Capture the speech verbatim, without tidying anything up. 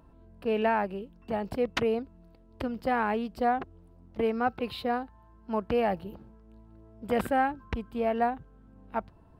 केला आहे. त्यांचे प्रेम तुमच्या आईच्या प्रेमापेक्षा मोठे आहे. जसा पित्याला आप